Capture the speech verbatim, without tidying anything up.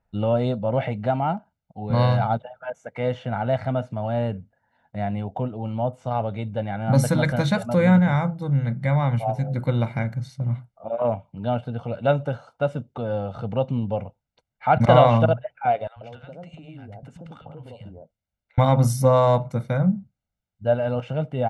اللي هو ايه، بروح الجامعة اه. وعليا بقى السكاشن، عليا خمس مواد يعني، وكل والمواد صعبة جدا يعني. بس عندك اللي مثلا زي اكتشفته مادة يعني يا عبدو ان الجامعة مش بتدي ال كل حاجة الصراحة. اه الجامعة مش تدخل، لازم تكتسب ك- خبرات من بره. حتى لو اه. هتشتغل اي حاجة، لو اشتغلت ايه هتكتسب خبرة فيها. ما بالظبط فاهم. ده لو اشتغلت ايه